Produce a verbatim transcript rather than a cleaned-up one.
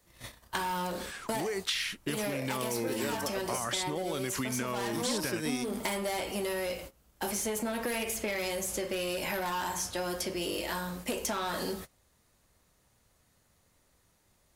Uh, Which, if you know, we know Arsenal and if we know Steady, and that, you know, obviously it's not a great experience to be harassed or to be um, picked on.